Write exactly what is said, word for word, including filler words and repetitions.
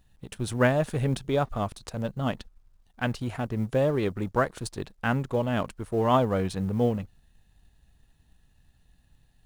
It was rare for him to be up after ten at night, and he had invariably breakfasted and gone out before I rose in the morning.